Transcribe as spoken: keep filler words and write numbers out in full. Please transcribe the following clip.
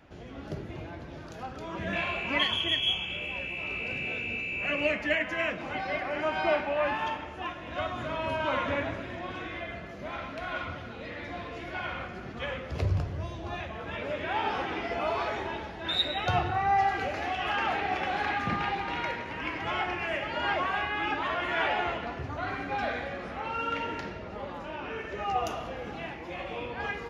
Get it, get it. Hey, look, Jason. Hey, let's go, boys. Let's go, Jason.